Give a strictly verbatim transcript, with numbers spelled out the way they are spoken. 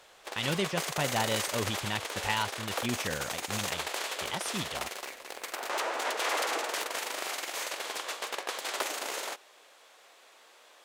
I know they've justified that as, oh, he connects the past and the future. I mean, I guess he does.